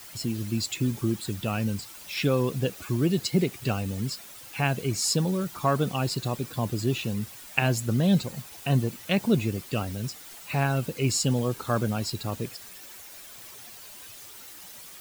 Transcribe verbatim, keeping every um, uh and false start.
See, these two groups of diamonds show that peridotitic diamonds have a similar carbon isotopic composition as the mantle, and that eclogitic diamonds have a similar carbon isotopic